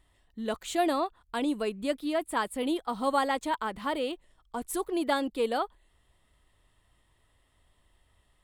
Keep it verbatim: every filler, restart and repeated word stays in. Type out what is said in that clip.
लक्षणं आणि वैद्यकीय चाचणी अहवालाच्या आधारे अचूक निदान केलं